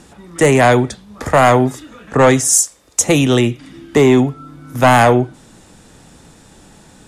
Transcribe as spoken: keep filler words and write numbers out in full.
deuawd, prawf, roes, teulu, byw, ddaw.